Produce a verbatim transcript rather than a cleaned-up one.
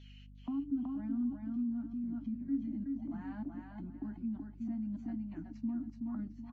On the ground, rounding up computers in lab, lab, working on sending, sending out smart, smart.